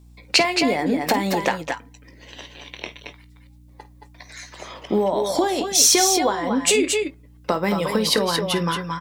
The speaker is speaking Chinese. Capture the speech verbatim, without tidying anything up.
詹岩翻译的。我会修玩具。宝贝，你会修玩具吗？